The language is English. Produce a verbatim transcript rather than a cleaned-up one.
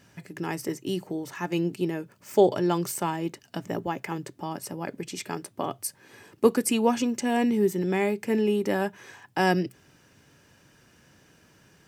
recognised as equals, having, you know, fought alongside of their white counterparts, their white British counterparts. Booker T. Washington, who is an American leader, um,